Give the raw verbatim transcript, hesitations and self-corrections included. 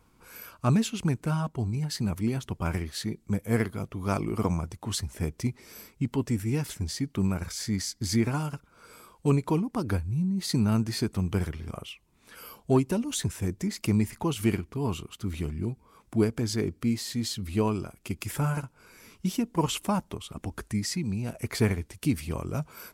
Αμέσως μετά από μια συναυλία στο Παρίσι με έργα του Γάλλου ρομαντικού συνθέτη υπό τη διεύθυνση του Ναρσίς Ζιράρ, ο Νικολό Παγκανίνη συνάντησε τον Μπερλιόζ. Ο Ιταλός συνθέτης και μυθικός βιρτουόζος του βιολιού, που έπαιζε επίσης βιόλα και κιθάρα, είχε προσφάτως αποκτήσει μια εξαιρετική βιόλα,